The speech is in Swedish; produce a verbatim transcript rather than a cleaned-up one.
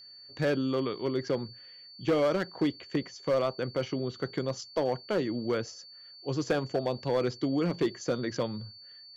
Pell och, och liksom göra quick fix för att en person ska kunna starta i O S. Och så sen får man ta det stora fixen liksom